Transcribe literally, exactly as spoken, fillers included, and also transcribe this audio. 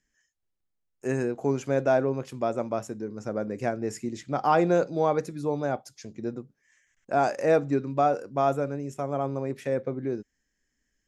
e, konuşmaya dahil olmak için bazen bahsediyorum. Mesela ben de kendi eski ilişkimde. Aynı muhabbeti biz onunla yaptık çünkü dedim. Ya, ev diyordum ba- bazen hani insanlar anlamayıp şey yapabiliyor dedim.